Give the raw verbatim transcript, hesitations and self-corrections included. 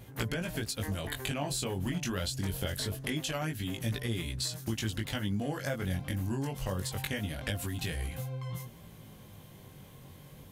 The benefits of milk can also redress the effects of H I V and AIDS, which is becoming more evident in rural parts of Kenya every day.